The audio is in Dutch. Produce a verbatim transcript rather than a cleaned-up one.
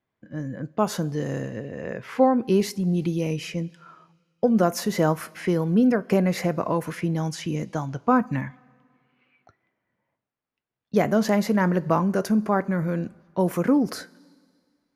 een, een passende vorm is, die mediation, omdat ze zelf veel minder kennis hebben over financiën dan de partner. Ja, dan zijn ze namelijk bang dat hun partner hun overroelt